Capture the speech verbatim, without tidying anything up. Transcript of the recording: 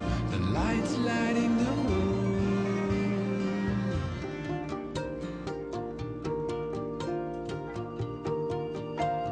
The lights lighting the room.